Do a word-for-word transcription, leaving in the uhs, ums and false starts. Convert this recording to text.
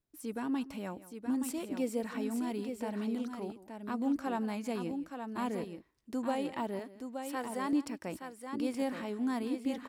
जिबा मायथाइयाव मोनसे गेजेर हायुंआरि टार्मिनेलखौ आबुं खालामनाय जायो आरो दुबाई आरो शारजाहनि थाखाय गेजेर हायुंआरि बिरखं